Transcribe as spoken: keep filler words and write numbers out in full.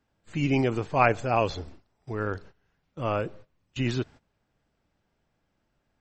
feeding of the five thousand, where uh, Jesus